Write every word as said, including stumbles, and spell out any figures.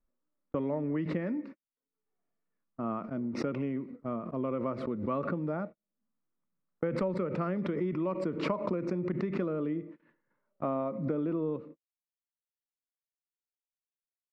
the long weekend, uh, and certainly uh, a lot of us would welcome that. But it's also a time to eat lots of chocolates, and particularly uh, the little